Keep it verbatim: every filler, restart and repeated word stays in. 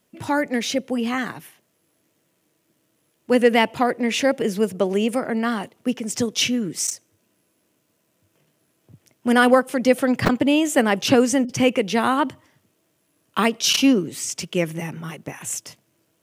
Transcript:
partnership we have, whether that partnership is with a believer or not, we can still choose. When I work for different companies and I've chosen to take a job, I choose to give them my best.